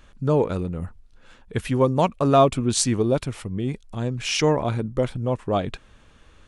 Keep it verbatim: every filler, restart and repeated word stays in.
No, Eleanor. If you are not allowed to receive a letter from me, I am sure I had better not write.